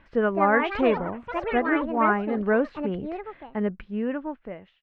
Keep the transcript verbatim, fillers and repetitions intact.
stood a large table spread with wine and roast meat and a beautiful fish.